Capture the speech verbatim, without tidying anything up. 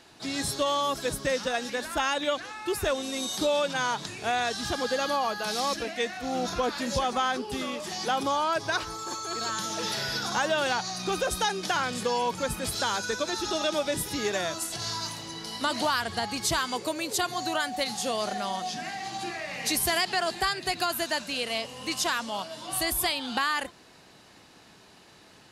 Visto, festeggia l'anniversario, tu sei un'icona eh, diciamo della moda, no? Perché tu porti un po' avanti la moda. Grazie. Allora, cosa sta andando quest'estate? Come ci dovremo vestire? Ma guarda, diciamo, cominciamo durante il giorno. Ci sarebbero tante cose da dire. Diciamo, se sei in bar,